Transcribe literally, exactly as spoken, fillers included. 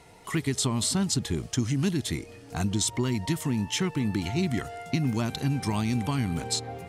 Crickets are sensitive to humidity and display differing chirping behavior in wet and dry environments,